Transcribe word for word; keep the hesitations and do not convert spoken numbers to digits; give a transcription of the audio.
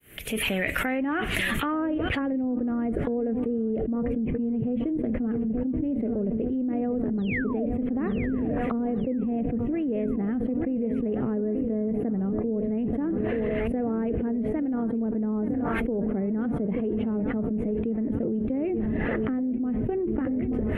Here at Krona. I plan and organise all of the marketing communications that come out from the company, so all of the emails, I manage the data for that. I've been here for three years now, so previously I was the seminar coordinator. So I plan seminars and webinars for Krona, so the H R and health and safety events that we do. And my fun fact